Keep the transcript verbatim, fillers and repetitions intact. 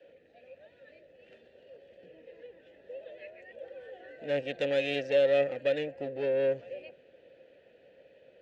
Nah, kita lagi ziarah apa nih, kubur